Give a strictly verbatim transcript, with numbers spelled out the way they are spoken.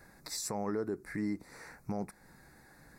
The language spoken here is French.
qui sont là depuis mon